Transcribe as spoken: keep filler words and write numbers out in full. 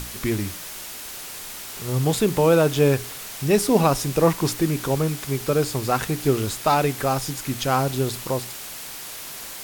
pili. Musím povedať, že nesúhlasím trošku s tými komentmi, ktoré som zachytil, že starý klasický Chargers proste